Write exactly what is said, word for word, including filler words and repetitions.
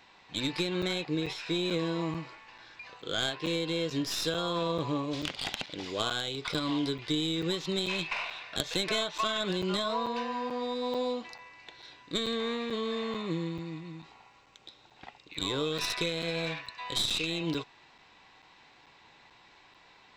You can make me feel like it isn't so, and why you come to be with me, I think I finally know. Mm-hmm. You're scared, ashamed of